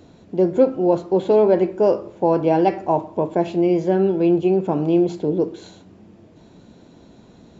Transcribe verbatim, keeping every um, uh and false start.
the group was also ridiculed for their lack of professionalism ranging from names to looks